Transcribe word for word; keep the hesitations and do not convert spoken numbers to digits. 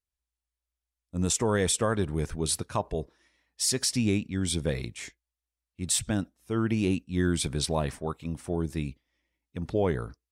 And the story I started with was the couple, sixty-eight years of age. He'd spent thirty-eight years of his life working for the employer